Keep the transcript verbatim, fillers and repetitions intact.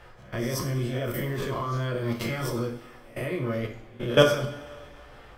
I guess maybe he had a fingertip on that and he canceled it. Anyway, he doesn't